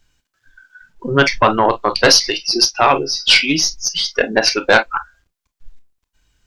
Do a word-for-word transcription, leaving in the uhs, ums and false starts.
Unmittelbar nord-nordwestlich dieses Tales schließt sich der Nesselberg an.